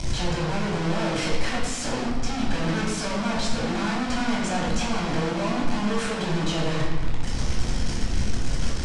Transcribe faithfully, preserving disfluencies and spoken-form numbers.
Jackie, I don't know if it cuts so deep and hurts so much that nine times out of ten, they won't end up forgiving each other.